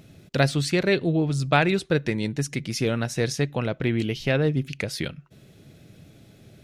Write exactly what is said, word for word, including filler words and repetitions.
Tras su cierre hubo varios pretendientes que quisieron hacerse con la privilegiada edificación.